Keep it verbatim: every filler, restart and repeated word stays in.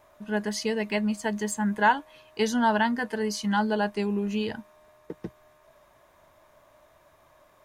La interpretació d'aquest missatge central és una branca tradicional de la teologia.